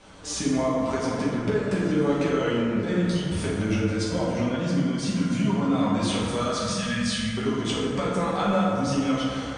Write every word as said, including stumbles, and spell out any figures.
C'est moi pour présenter de belles têtes de hackers, une belle équipe faite de jeunes espoirs du journalisme, mais aussi de vieux renards des surfaces, aussi les sur vélo que sur les patins. Anna vous immerge